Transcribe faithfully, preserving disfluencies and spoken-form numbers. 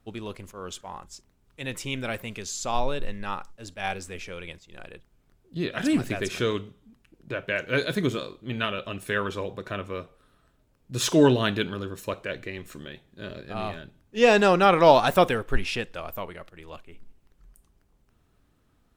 will be looking for a response in a team that I think is solid and not as bad as they showed against United. Yeah, that's I didn't even think they showed that bad. I, I think it was, a, I mean, not an unfair result, but kind of a, the score line didn't really reflect that game for me uh, in uh, the end. Yeah, no, not at all. I thought they were pretty shit, though. I thought we got pretty lucky.